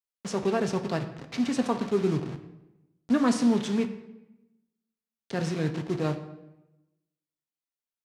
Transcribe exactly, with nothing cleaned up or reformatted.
sau cu tare sau cu tare. Și încerc să fac tot felul de lucruri. Nu mai sunt mulțumit chiar zilele trecute,